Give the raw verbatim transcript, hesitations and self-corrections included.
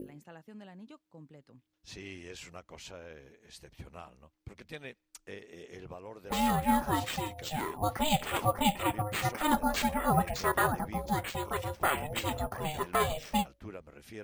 la instalación del anillo completo. Sí, es una cosa eh, excepcional, ¿no? Porque tiene eh, el valor de la altura, me refiero.